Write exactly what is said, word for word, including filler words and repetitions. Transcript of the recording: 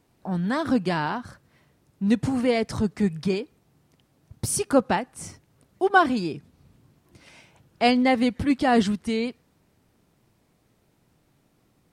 en un regard, ne pouvait être que gay, psychopathe ou marié. Elle n'avait plus qu'à ajouter